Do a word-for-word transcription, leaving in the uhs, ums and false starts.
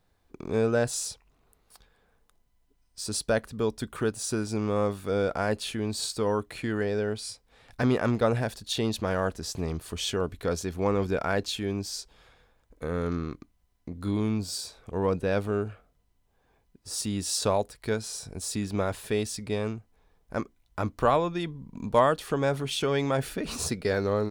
uh, less susceptible to criticism of uh, iTunes store curators. I mean, I'm gonna have to change my artist name for sure, because if one of the iTunes um, goons or whatever sees Salticus and sees my face again, I'm I'm probably barred from ever showing my face again on